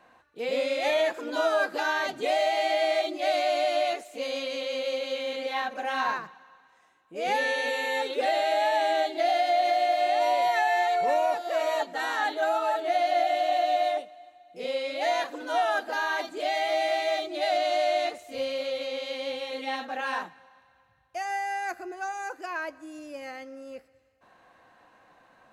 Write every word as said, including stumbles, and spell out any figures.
Эх, много денег, серебра, эх, ох, да люлей, эх, много денег, серебра, эх, много денег.